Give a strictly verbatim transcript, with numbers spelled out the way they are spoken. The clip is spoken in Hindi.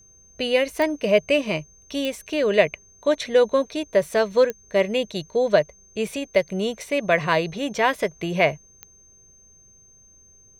पियर्सन कहते हैं, कि इसके उलट, कुछ लोगों की तसव्वुर करने की क़ुव्वत, इसी तकनीक से बढ़ाई भी जा सकती है.